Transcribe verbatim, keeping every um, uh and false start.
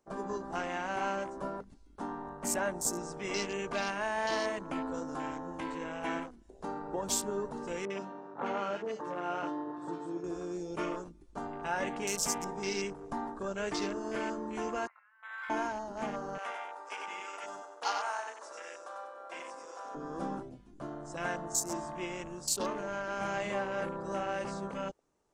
Bu hayat sensiz bir ben kalınca boşluktayım adeta, tutuluyorum herkes gibi konacağım yuva. Sensiz bir sona yaklaşma.